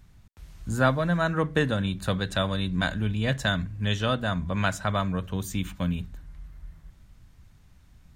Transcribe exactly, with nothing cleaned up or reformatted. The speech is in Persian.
زبان من را بدانید تا بتوانید معلولیتم، نژادم و مذهبم را توصیف کنید.